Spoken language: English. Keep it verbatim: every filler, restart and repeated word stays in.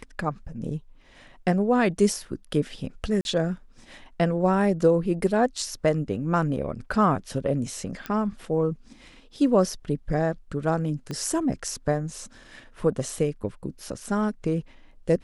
company, and why this would give him pleasure, and why, though he grudged spending money on cards or anything harmful, he was prepared to run into some expense for the sake of good society that